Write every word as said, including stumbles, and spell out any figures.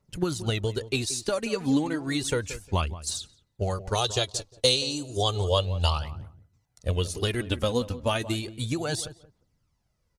was labeled A Study of Lunar Research Flights, or Project A one one nine, and was later developed by the U S